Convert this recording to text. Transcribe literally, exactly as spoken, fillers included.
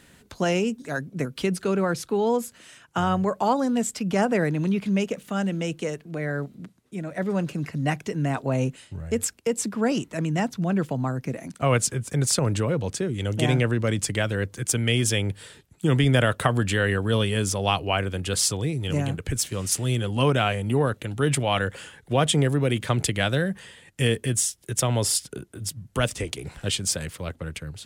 play, our, their kids go to our schools. Um, we're all in this together. And when you can make it fun and make it where, you know, everyone can connect in that way, right. it's it's great. I mean, that's wonderful marketing. Oh, it's it's and it's so enjoyable too. You know, getting yeah. everybody together. It, it's amazing. You know, being that our coverage area really is a lot wider than just Saline. You know, yeah. we get into Pittsfield and Saline and Lodi and York and Bridgewater. Watching everybody come together, it, it's it's almost it's breathtaking, I should say, for lack of better terms.